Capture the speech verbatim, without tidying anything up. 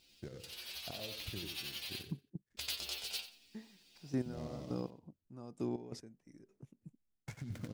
Ah, ok, ok, ok. Si no, No, no, no tuvo sentido.